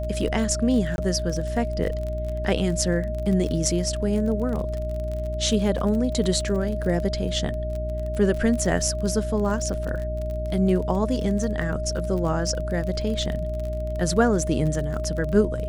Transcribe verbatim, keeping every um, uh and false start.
If you ask me how this was effected, I answer in the easiest way in the world. She had only to destroy gravitation, for the princess was a philosopher and knew all the ins and outs of the laws of gravitation, as well as the ins and outs of her bootlace.